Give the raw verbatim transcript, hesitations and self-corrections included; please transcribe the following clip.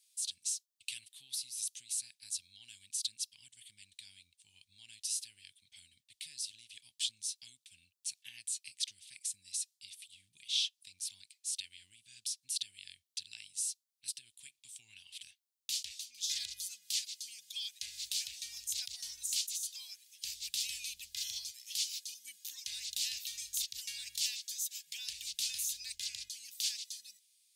instance. You can of course use this preset as a mono instance, but I'd recommend going for a mono to stereo component because you leave your options open to add extra effects in this if you wish. Things like stereo reverbs and stereo delays. Let's do a quick before and after. From the shadows of death we are guarded. Never once have I heard a sentence started. We're dearly departed, but we pro like athletes, real like actors. God do bless and that can't be a factor.